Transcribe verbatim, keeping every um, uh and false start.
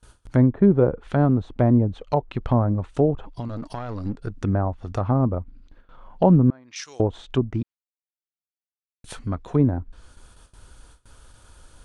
Vancouver found the Spaniards occupying a fort on an island at the mouth of the harbour. On the main shore stood the Maquina,